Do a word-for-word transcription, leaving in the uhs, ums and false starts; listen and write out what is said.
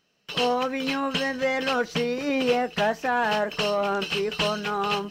Ovinho bebelo si e casar con pijonom.